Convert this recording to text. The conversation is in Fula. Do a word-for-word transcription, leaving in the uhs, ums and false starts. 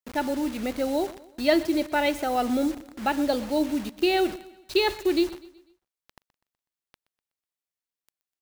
kabaruji météo yaltini paraysawal mum batgal gowguji kewɗi certuɗi